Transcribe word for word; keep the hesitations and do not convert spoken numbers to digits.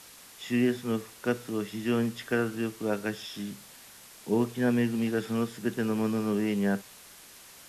シーエス の復活を非常に力強く明かし、大きな恵みがそのすべてのものの上にあった。